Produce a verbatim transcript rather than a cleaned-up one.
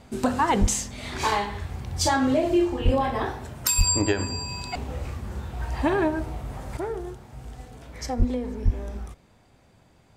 Bad. Uh, chamlevi huliwa na ngembo. Ha. Chamlevi.